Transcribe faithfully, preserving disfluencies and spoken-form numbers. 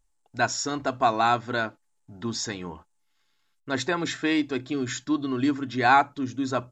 da Santa Palavra do Senhor. Nós temos feito aqui um estudo no livro de Atos dos Apóstolos,